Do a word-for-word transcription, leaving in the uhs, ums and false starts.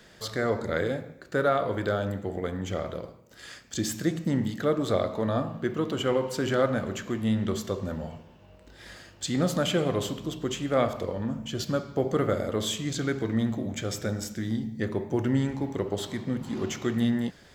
kraje, která o vydání povolení žádala. Při striktním výkladu zákona by proto žalobce žádné odškodnění dostat nemohl. Přínos našeho rozsudku spočívá v tom, že jsme poprvé rozšířili podmínku účastenství jako podmínku pro poskytnutí odškodnění